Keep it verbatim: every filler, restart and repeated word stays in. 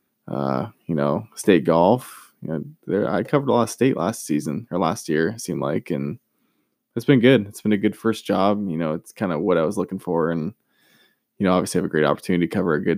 uh, you know, state golf. You know, there, I covered a lot of state last season or last year, it seemed like, and it's been good. It's been a good first job. You know, it's kind of what I was looking for, and you know, obviously have a great opportunity to cover a good